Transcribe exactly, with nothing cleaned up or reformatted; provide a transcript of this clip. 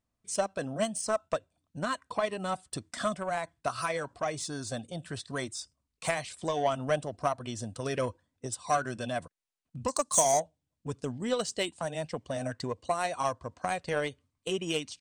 up and rents up, but not quite enough to counteract the higher prices and interest rates. Cash flow on rental properties in Toledo is harder than ever. Book a call with the Real Estate Financial Planner to apply our proprietary eighty-eight